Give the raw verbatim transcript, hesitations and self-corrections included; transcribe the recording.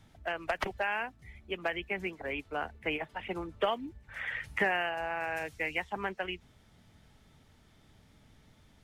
em va trucar i em va dir que és increïble, que ja està fent un tom, que, que ja s'ha mentalitzat